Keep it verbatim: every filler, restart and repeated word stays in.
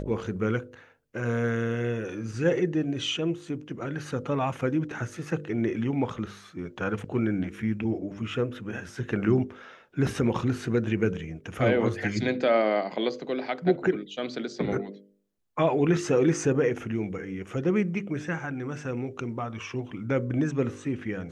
واخد بالك. آه زائد ان الشمس بتبقى لسه طالعه، فدي بتحسسك ان اليوم ما خلص. يعني تعرف كون ان في ضوء وفي شمس بيحسسك ان اليوم لسه ما خلصش بدري بدري. انت فاهم ايوه، قصدي تحس ان انت ايه؟ خلصت كل حاجتك ممكن. والشمس لسه موجودة. اه ولسه لسه باقي في اليوم بقيه، فده بيديك مساحه ان مثلا ممكن بعد الشغل ده بالنسبه للصيف يعني